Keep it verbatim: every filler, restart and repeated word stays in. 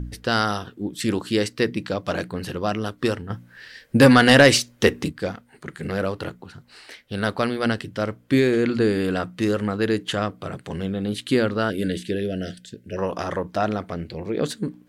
esta cirugía estética para conservar la pierna de manera estética, porque no era otra cosa, en la cual me iban a quitar piel de la pierna derecha para ponerla en la izquierda, y en la izquierda iban a, a rotar la pantorrilla. O sea,